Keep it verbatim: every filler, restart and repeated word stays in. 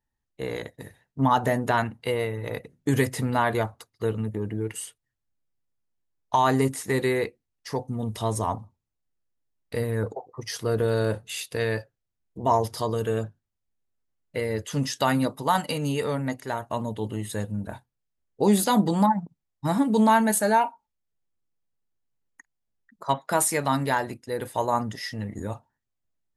e, madenden e, üretimler yaptıklarını görüyoruz. Aletleri çok muntazam. E, okuçları, işte baltaları, e, tunçtan yapılan en iyi örnekler Anadolu üzerinde. O yüzden bunlar Hı bunlar mesela Kafkasya'dan geldikleri falan düşünülüyor.